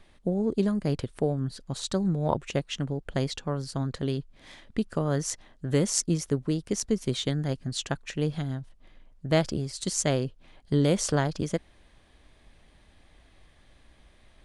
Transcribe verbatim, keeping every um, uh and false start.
all elongated forms are still more objectionable placed horizontally, because this is the weakest position they can structurally have. That is to say, less light is at